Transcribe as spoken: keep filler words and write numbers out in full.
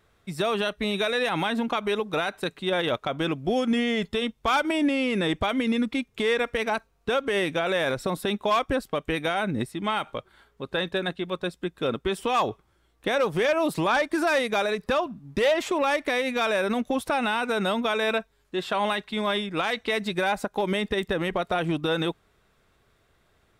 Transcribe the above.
quiser o Japinha, galerinha, mais um cabelo grátis aqui aí, ó. Cabelo bonito, hein? Pra menina e pra menino que queira pegar também, galera. São cem cópias pra pegar nesse mapa. Vou estar entrando aqui e vou estar explicando. Pessoal, quero ver os likes aí, galera. Então, deixa o like aí, galera. Não custa nada, não, galera. Deixar um likeinho aí. Like é de graça. Comenta aí também pra estar ajudando eu.